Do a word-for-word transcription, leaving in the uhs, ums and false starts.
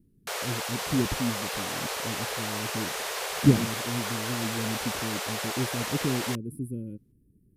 to appease the fans. I, I feel like it, yeah, they really wanted to create like it's like okay, yeah, this is a